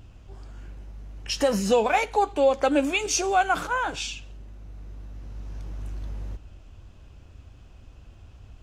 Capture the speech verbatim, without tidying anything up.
כשאתה זורק אותו, אתה מבין שהוא הנחש.